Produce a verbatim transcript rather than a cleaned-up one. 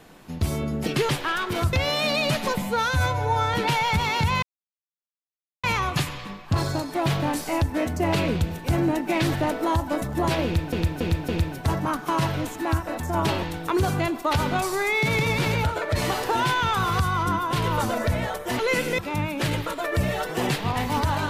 For the real, for the real, for the real thing. For the real thing.